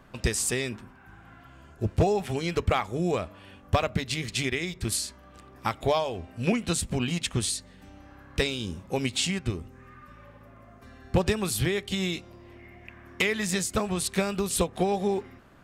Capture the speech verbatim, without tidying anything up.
acontecendo, o povo indo para a rua para pedir direitos, a qual muitos políticos têm omitido, podemos ver que eles estão buscando socorro